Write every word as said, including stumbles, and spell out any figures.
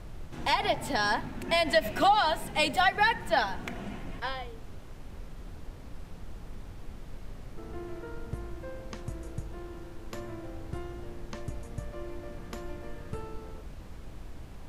editor, and of course, a director. I...